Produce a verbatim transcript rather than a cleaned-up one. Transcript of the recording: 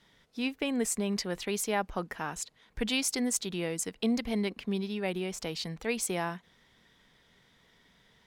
You've been listening to a three C R podcast produced in the studios of independent community radio station three C R.